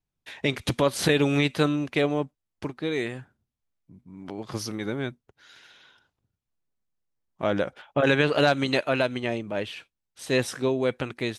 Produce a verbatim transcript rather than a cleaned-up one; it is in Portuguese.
Em que tu pode ser um item que é uma porcaria. Resumidamente. Olha, olha, vês- olha a minha, olha a minha aí em baixo. C S G O Weapon Case